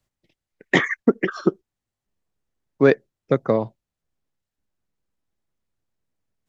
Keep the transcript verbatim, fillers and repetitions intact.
Ouais, d'accord.